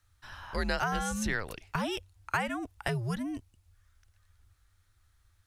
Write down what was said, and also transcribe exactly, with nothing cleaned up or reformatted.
Or not um, necessarily? I I don't, I wouldn't